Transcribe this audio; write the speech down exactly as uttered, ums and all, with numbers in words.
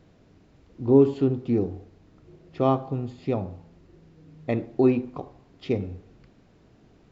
Goh Soon Tioe Chua Koon Siong and Ooi Kok Chuen